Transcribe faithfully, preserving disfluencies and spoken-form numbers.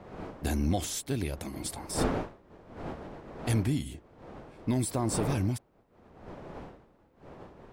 Den måste leda någonstans. En by. Någonstans att värma.